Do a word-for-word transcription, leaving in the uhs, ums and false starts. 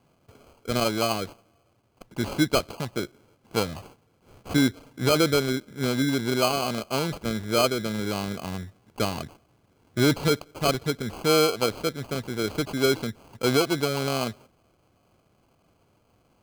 in our lives to seek out comfort from. To, rather than, you know, we would rely on our own strength rather than relying on God. We would take, try to take control of our circumstances or situations or what was going on